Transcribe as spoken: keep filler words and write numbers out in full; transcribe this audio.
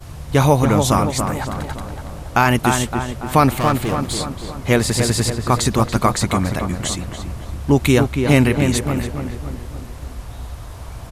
ja hohdon saalistajat. Äänitys Funfly Films, Helsinki kaksituhattakaksikymmentäyksi. Lukija Henri Piispanen.